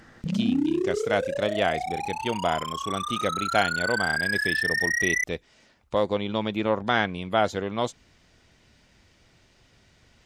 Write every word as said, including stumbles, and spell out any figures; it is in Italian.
Vichinghi incastrati tra gli iceberg che piombarono sull'antica Britannia romana e ne fecero polpette. Poi con il nome di Normanni invasero il nostro